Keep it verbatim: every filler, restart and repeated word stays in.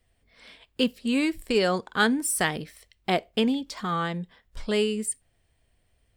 If you feel unsafe at any time, please